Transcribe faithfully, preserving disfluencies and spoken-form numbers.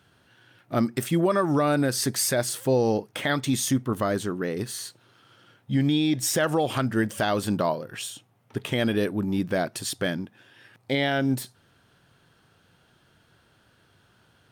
Um, if you want to run a successful county supervisor race, you need several hundred thousand dollars. The candidate would need that to spend. And